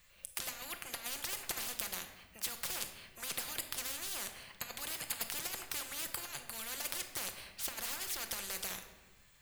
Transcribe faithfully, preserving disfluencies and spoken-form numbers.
Cloud nine ᱨᱮᱱ ᱛᱟᱦᱮᱸ ᱠᱟᱱᱟ ᱡᱚᱠᱷᱮᱡ ᱢᱤᱫ ᱦᱚᱲ ᱠᱤᱨᱤᱧᱤᱭᱟᱹ ᱟᱵᱚᱨᱮᱱ ᱟᱹᱠᱤᱞᱟᱱ ᱠᱟᱹᱢᱤᱭᱟᱹ ᱠᱚᱣᱟᱜ ᱜᱚᱲᱚ ᱞᱟᱹᱜᱤᱫ ᱛᱮ ᱥᱟᱨᱦᱟᱣᱮ ᱥᱚᱫᱚᱨ ᱞᱮᱫᱟ᱾